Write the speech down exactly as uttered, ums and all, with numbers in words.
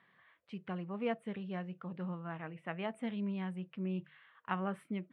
čítali vo viacerých jazykoch, dohovárali sa viacerými jazykmi a vlastne